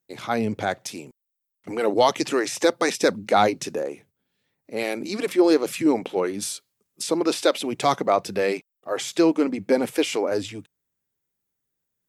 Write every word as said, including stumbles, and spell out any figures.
a high-impact team. I'm going to walk you through a step-by-step guide today. And even if you only have a few employees, some of the steps that we talk about today are still going to be beneficial as you